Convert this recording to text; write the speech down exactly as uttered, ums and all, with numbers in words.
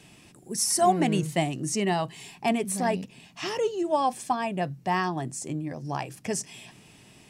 so mm. many things, you know. And it's right. like, how do you all find a balance in your life? Because